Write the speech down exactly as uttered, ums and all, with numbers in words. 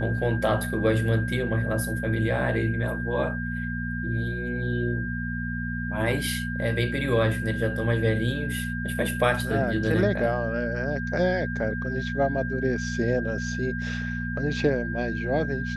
um contato que eu gosto de manter, uma relação familiar, ele e minha avó. E... Mas é bem periódico, né? Eles já estão mais velhinhos, mas faz parte da Ah, vida, que né, cara? legal, né? É, é, cara, quando a gente vai amadurecendo assim, quando a gente é mais jovem, a gente